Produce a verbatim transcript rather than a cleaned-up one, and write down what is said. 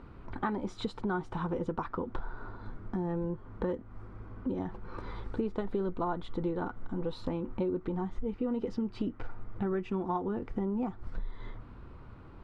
and it's just nice to have it as a backup. Um, but yeah, please don't feel obliged to do that. I'm just saying it would be nice. If you want to get some cheap original artwork, then yeah,